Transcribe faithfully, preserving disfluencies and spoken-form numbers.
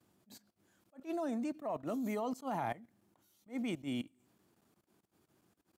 But you know, in the problem we also had maybe the